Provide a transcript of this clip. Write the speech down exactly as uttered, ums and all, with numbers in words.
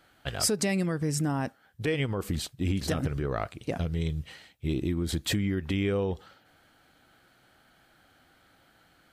So Daniel Murphy's not. Daniel Murphy's he's done. Not going to be a Rocky. Yeah. I mean, it, it was a two year deal.